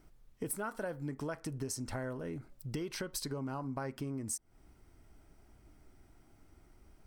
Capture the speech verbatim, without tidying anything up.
It's not that I've neglected this entirely. Day trips to go mountain biking and